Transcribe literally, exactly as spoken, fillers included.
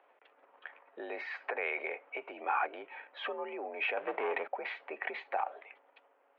Le streghe ed i maghi sono gli unici a vedere questi cristalli.